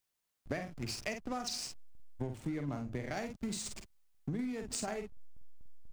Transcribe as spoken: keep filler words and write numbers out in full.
Wert ist etwas, wofür man bereit ist, Mühe, Zeit